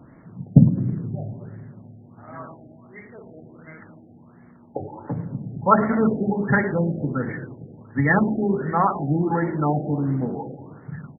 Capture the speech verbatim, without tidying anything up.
Question is, who will take the information? The answer is not rulely not anymore.